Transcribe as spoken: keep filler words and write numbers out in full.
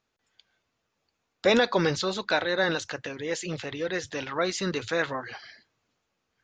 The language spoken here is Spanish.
Pena comenzó su carrera en las categorías inferiores del Racing de Ferrol.